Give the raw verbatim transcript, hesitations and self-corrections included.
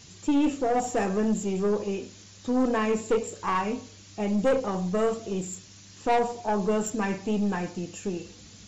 T four seven zero eight two nine six I and date of birth is fourth August nineteen ninety-three.